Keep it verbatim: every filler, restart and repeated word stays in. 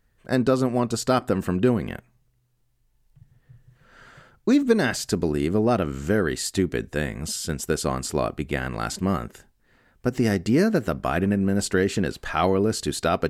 and doesn't want to stop them from doing it. We've been asked to believe a lot of very stupid things since this onslaught began last month, but the idea that the Biden administration is powerless to stop a